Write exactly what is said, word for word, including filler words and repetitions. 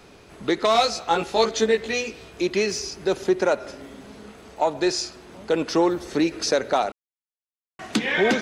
Because unfortunately it is the fitrat of this control freak sarkar, whose